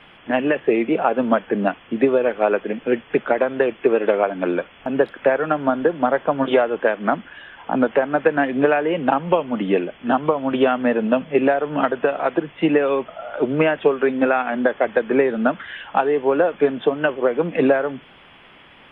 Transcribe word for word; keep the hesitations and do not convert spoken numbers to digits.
நல்ல செய்தி அது மட்டும்தான். இதுவரை காலத்திலும் எட்டு கடந்த எட்டு வருட காலங்கள்ல அந்த தருணம் வந்து மறக்க முடியாத தருணம். அந்த தருணத்தை எங்களாலேயே நம்ப முடியல, நம்ப முடியாம இருந்தோம். எல்லாரும் அடுத்த அதிர்ச்சியில உண்மையா சொல்றீங்களா என்ற கட்டத்திலே இருந்தோம். அதே போல சொன்ன பிறகும் எல்லாரும்